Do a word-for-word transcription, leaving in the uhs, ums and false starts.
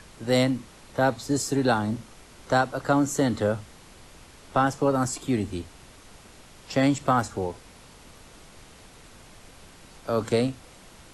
Then tap this three line, tap Account Center, Passport and Security. Change password. Okay.